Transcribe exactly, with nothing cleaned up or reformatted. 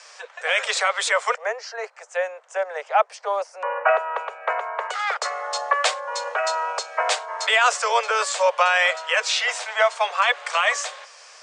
Dreckig habe ich ja von menschlich gesehen ziemlich abstoßend. Die erste Runde ist vorbei. Jetzt schießen wir vom Halbkreis.